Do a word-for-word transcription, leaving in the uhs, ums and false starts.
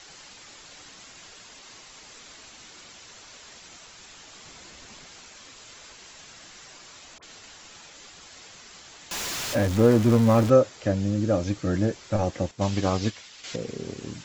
Evet, böyle durumlarda kendini birazcık böyle rahatlatman, birazcık e,